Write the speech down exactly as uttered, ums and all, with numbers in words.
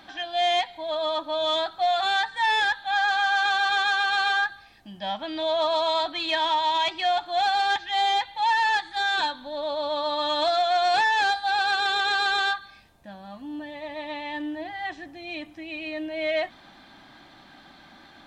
Давно б я його же позабула, та в мене ж дитини